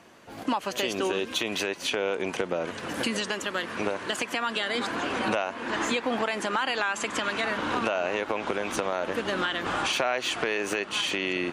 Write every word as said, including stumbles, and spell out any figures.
Cum a fost testul? cincizeci întrebări. cincizeci de întrebări. Da. La secția maghiară ești? Da. E concurență mare la secția maghiară? Da, e concurență mare. Cât de mare? șaisprezece și